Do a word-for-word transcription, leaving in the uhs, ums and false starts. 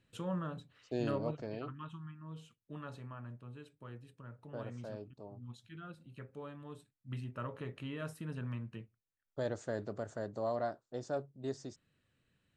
personas, y Sí, nos vamos a ok, quedar más o menos una semana, entonces puedes disponer como de mis horarios perfecto. como vos quieras y que podemos visitar o qué, qué ideas tienes en mente. Perfecto, perfecto. Ahora, esas dieciséis